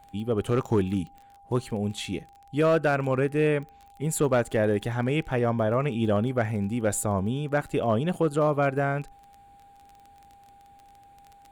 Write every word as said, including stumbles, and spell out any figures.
و به طور کلی حکم اون چیه. یا در مورد این صحبت کرده که همه پیامبران ایرانی و هندی و سامی وقتی آیین خود را آوردند